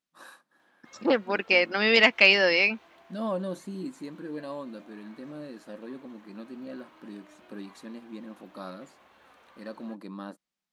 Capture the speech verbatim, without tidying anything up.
Porque no me hubieras caído bien. No, no, sí, siempre buena onda, pero el tema de desarrollo como que no tenía las proyec- proyecciones bien enfocadas. Era como que más